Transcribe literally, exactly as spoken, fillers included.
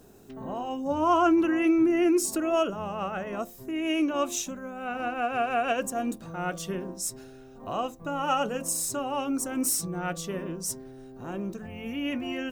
A wandering minstrel I, a thing of shreds and patches, of ballads, songs, and snatches, and dreamy